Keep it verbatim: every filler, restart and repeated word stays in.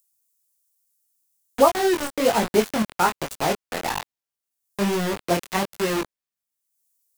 What was the audition process like for that? When you like had to